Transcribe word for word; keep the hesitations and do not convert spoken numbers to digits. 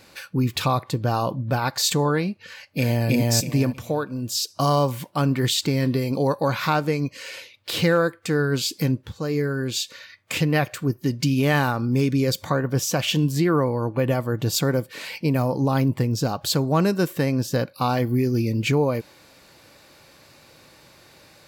We've talked about backstory and, and the importance of understanding or, or having characters and players connect with the D M, maybe as part of a session zero or whatever, to sort of, you know, line things up. So one of the things that I really enjoy